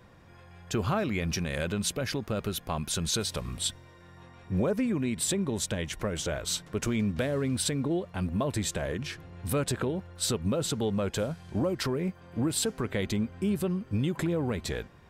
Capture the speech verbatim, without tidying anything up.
to highly engineered and special-purpose pumps and systems. Whether you need single-stage process between bearing single and multi-stage, vertical, submersible motor, rotary, reciprocating, even nuclear-rated,